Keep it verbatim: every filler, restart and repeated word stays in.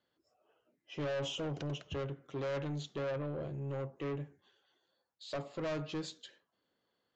He also hosted Clarence Darrow and noted suffragist